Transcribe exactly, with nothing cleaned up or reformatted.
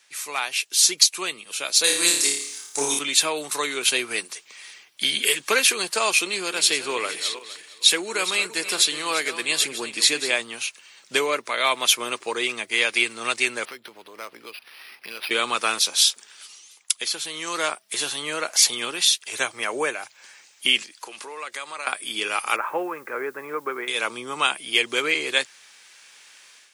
Flash seiscientos veinte, o sea, seiscientos veinte, porque utilizaba un rollo de seiscientos veinte. Y el precio en Estados Unidos era seis dólares. Seguramente esta señora que tenía cincuenta y siete años debe haber pagado más o menos por ahí en aquella tienda, una tienda de efectos fotográficos en la ciudad de Matanzas. Esa señora, esa señora, señores, era mi abuela. Y compró la cámara y la, a la joven que había tenido el bebé era mi mamá y el bebé era